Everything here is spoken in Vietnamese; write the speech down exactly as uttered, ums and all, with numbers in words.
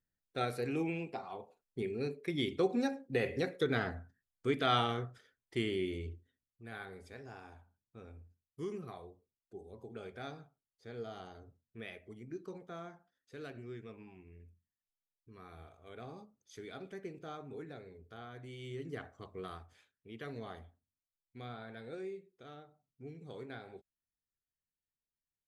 Ta sẽ luôn tạo những cái gì tốt nhất, đẹp nhất cho nàng. Với ta thì nàng sẽ là ờ, vương hậu của cuộc đời ta, sẽ là mẹ của những đứa con ta, sẽ là người mà mà ở đó sưởi ấm trái tim ta mỗi lần ta đi đến giặc hoặc là đi ra ngoài. Mà nàng ơi, ta muốn hỏi nàng một